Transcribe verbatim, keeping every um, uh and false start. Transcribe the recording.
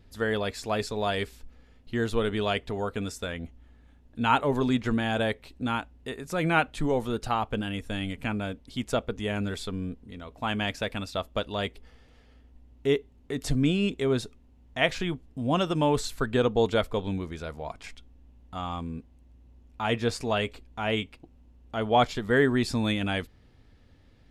It's very like slice of life. Here's what it'd be like to work in this thing. Not overly dramatic. Not it's like not too over the top in anything. It kind of heats up at the end. There's some you know climax, that kind of stuff. But like it, it to me, it was actually one of the most forgettable Jeff Goldblum movies I've watched. Um, I just like I I watched it very recently, and I've